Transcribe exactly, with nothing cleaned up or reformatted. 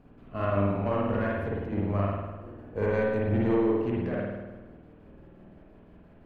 en montrant effectivement une vidéo qui date